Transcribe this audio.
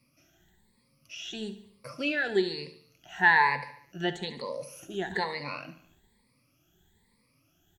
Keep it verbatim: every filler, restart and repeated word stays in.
She clearly had the tingles yeah. going on.